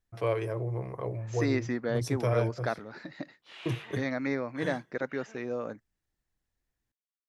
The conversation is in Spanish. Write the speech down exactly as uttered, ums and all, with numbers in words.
todavía un a un Sí, buen sí, pero hay que bu- bolsita de estas. rebuscarlo. Bien, amigo, mira, qué rápido se ha ido el